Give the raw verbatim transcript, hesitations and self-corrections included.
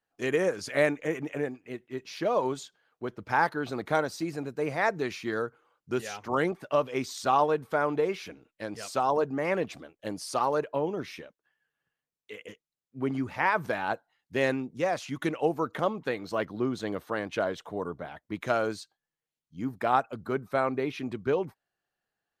It is. And, and, and it, it shows with the Packers and the kind of season that they had this year, the yeah. strength of a solid foundation and yep. solid management and solid ownership. It, when you have that, then yes, you can overcome things like losing a franchise quarterback because you've got a good foundation to build